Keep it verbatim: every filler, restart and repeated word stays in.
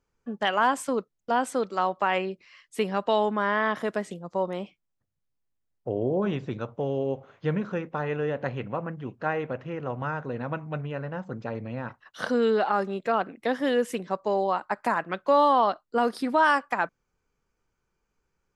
แต่ล่าสุดล่าสุดเราไปสิงคโปร์มาเคยไปสิงคโปร์ไหมโอ้ยสิงคโปร์ยังไม่เคยไปเลยอะแต่เห็นว่ามันอยู่ใกล้ประเทศเรามากเลยนะมันมันมีอะไรน่าสนใจไหมอะคือเอางี้ก่อนก็คือสิงคโปร์อ่ะอากาศมันก็เราคิดว่าอากาศ